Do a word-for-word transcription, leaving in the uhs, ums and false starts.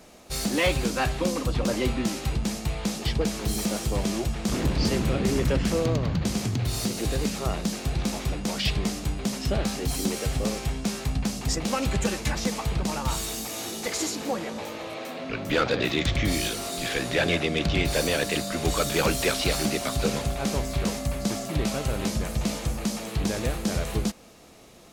L'aigle va fondre sur la vieille bulle. C'est chouette comme métaphore, non? C'est pas une métaphore, c'est que t'as des phrases. Enfin, moi chier. Ça, c'est une métaphore. Cette manie que tu as de cracher partout comme la race. C'est excessivement énervant. Note bien, t'as des excuses. Tu fais le dernier des métiers et ta mère était le plus beau code vérole tertiaire du département. Attention, ceci n'est pas un exercice. Une alerte à la police.